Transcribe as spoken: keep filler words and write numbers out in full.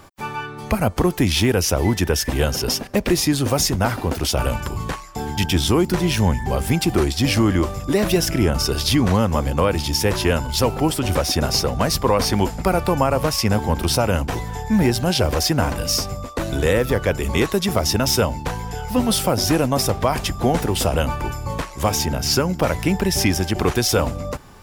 Para proteger a saúde das crianças, é preciso vacinar contra o sarampo. De dezoito de junho a vinte e dois de julho, leve as crianças de um ano a menores de sete anos ao posto de vacinação mais próximo para tomar a vacina contra o sarampo, mesmo já vacinadas. Leve a caderneta de vacinação. Vamos fazer a nossa parte contra o sarampo. Vacinação para quem precisa de proteção.